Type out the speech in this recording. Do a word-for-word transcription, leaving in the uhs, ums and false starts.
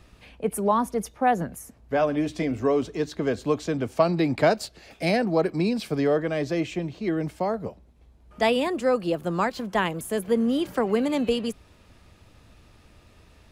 It's lost its presence. Valley News Team's Rose Itzkovitz looks into funding cuts and what it means for the organization here in Fargo. Diane Droege of the March of Dimes says the need for women and babies